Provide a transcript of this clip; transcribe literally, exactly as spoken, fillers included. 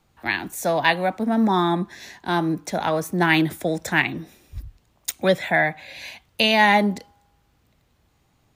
around. So I grew up with my mom um, till I was nine full time with her. And